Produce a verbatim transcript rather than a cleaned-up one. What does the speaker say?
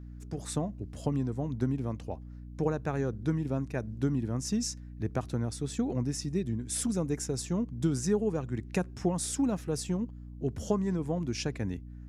pour cent au premier novembre deux mille vingt-trois. Pour la période deux mille vingt-quatre deux mille vingt-six, les partenaires sociaux ont décidé d'une sous-indexation de zéro virgule quatre points sous l'inflation au premier novembre de chaque année.